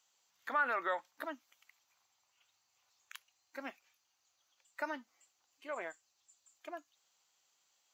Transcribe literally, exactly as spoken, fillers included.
Come on, little girl. Come on. Come here. Come on. Get over here. Come on.